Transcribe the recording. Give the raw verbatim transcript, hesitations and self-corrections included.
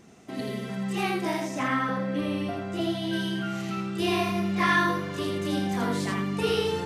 一天的小雨滴，跌到弟弟头上，滴